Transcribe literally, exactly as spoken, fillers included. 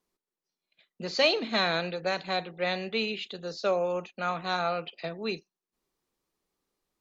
The same hand that had brandished the sword now held a whip.